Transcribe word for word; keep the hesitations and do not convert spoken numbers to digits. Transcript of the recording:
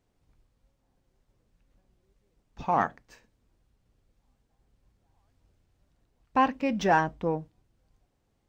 Parked. Parcheggiato.